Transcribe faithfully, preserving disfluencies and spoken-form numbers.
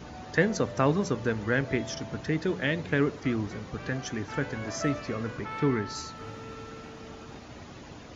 Tens of thousands of them rampage to potato and carrot fields and potentially threaten the safety of Olympic tourists.